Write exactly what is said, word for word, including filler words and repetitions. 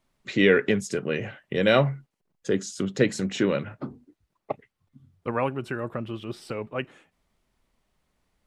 here instantly, you know? Takes takes some chewing. The relic material crunch is just so like